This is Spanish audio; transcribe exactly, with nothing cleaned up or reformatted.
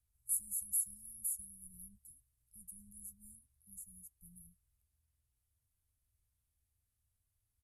Si se sigue hacia adelante, hay un desvío hacia Espinal.